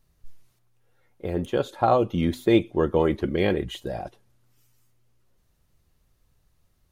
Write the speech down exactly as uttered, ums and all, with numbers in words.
And just how do you think we're going to manage that?